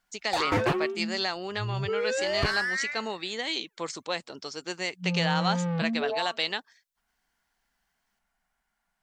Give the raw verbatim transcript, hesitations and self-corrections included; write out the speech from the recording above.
Música lenta, a partir de la una más o menos recién era la música movida y por supuesto, entonces te, te te quedabas, para que valga la pena,